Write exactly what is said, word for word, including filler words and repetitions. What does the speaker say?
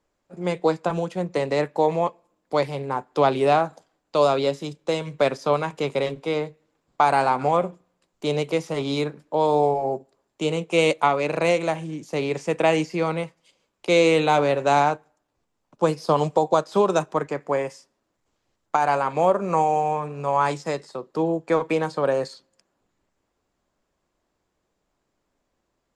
me cuesta mucho entender cómo, pues en la actualidad, todavía existen personas que creen que para el amor tiene que seguir o tienen que haber reglas y seguirse tradiciones que la verdad, pues son un poco absurdas porque pues para el amor no, no hay sexo. ¿Tú qué opinas sobre eso?